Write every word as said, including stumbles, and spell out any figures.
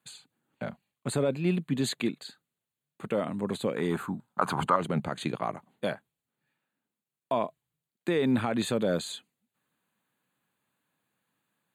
Ja. Og så er der et lille bitte skilt på døren, hvor der står A F U. Altså på størrelse med en pakke cigaretter. Ja. Og derinde har de så deres